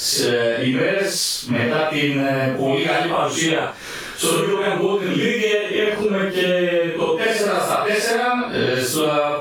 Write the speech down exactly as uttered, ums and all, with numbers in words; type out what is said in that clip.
τις ε, ημέρες μετά την ε, πολύ καλή παρουσία στο European Golden League έχουμε και το τέσσερα στα τέσσερα ε, στα